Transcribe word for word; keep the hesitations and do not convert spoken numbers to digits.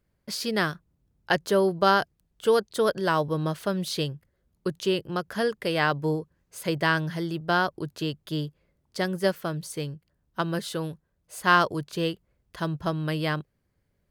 ꯑꯁꯤꯅ ꯑꯆꯧꯕ ꯆꯣꯠ ꯆꯣꯠ ꯂꯥꯎꯕ ꯃꯐꯝꯁꯤꯡ, ꯎꯆꯦꯛ ꯃꯈꯜ ꯀꯌꯥꯕꯨ ꯁꯩꯗꯥꯡꯍꯜꯂꯤꯕ ꯎꯆꯦꯛꯀꯤ ꯆꯪꯖꯐꯝꯁꯤꯡ ꯑꯃꯁꯨꯡ ꯁꯥ ꯎꯆꯦꯛ ꯊꯝꯐꯝ ꯃꯌꯥꯝ